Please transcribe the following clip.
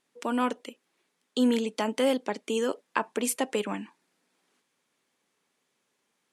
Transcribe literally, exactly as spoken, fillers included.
Grupo Norte y militante del Partido Aprista Peruano.